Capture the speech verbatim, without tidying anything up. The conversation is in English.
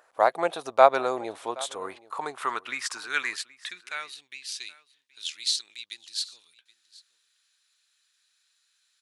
Fragment of the Babylonian flood story, coming from at least as early as two thousand B C, has recently been discovered.